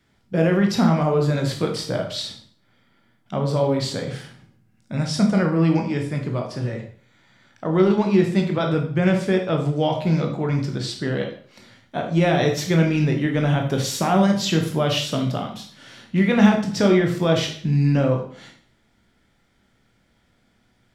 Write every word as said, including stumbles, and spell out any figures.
But every time I was in his footsteps, I was always safe. And that's something I really want you to think about today. I really want you to think about the benefit of walking according to the Spirit. Uh, yeah, it's going to mean that you're going to have to silence your flesh sometimes. You're going to have to tell your flesh no.